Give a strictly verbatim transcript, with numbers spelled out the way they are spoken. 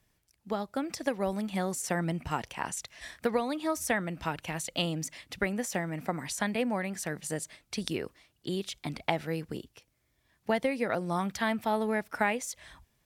Welcome to the Rolling Hills Sermon Podcast. The Rolling Hills Sermon Podcast aims to bring the sermon from our Sunday morning services to you each and every week. Whether you're a longtime follower of Christ